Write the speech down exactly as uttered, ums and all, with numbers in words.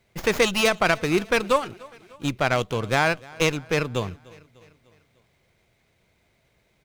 Este es el día para pedir perdón y para otorgar el perdón.